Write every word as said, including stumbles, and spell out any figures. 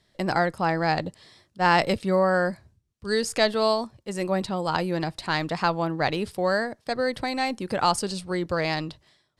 in the article I read that if your Brews schedule isn't going to allow you enough time to have one ready for February twenty-ninth, you could also just rebrand